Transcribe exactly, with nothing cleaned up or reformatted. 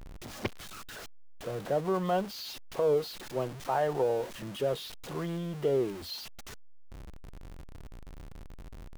The government's post went viral in just three days.